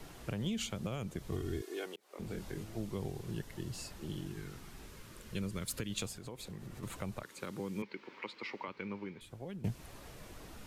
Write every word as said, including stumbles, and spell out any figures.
раніше, да, типу, я міг там зайти в Google якийсь і, я не знаю, в старі часи зовсім ВКонтакті, або, ну, типу, просто шукати новини сьогодні.